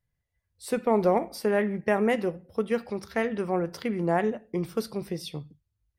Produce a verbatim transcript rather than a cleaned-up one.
Cependant, cela lui permet de produire contre elle devant le tribunal une fausse confession.